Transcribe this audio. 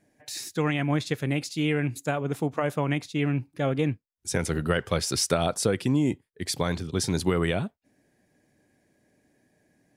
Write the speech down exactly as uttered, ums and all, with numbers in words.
storing our moisture for next year and start with a full profile next year and go again. Sounds like a great place to start. So can you explain to the listeners where we are?